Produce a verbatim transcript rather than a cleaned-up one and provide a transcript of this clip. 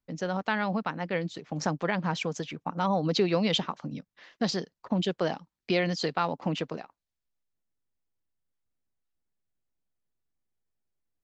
原则的话，当然我会把那个人嘴封上，不让他说这句话，然后我们就永远是好朋友。但是控制不了别人的嘴巴，我控制不了。